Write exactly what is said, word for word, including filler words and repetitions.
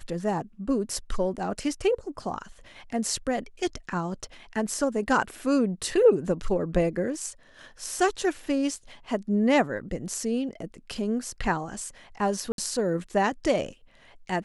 After that, Boots pulled out his tablecloth and spread it out, and so they got food too, the poor beggars. Such a feast had never been seen at the king's palace as was served that day at